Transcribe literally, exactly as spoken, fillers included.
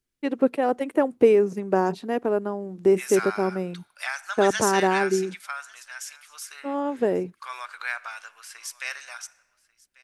sentido, porque ela tem que ter um peso embaixo, né? Pra ela não descer Exato. totalmente. É, não, Pra ela mas é sério, é parar assim ali. que faz mesmo. É assim que você Ó, velho. coloca a goiabada. Você espera ele assar.